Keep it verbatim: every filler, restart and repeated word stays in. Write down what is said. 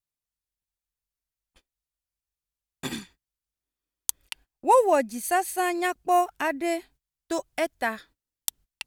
Wowɔ dzisasa nyakpɔ aɖe to eta.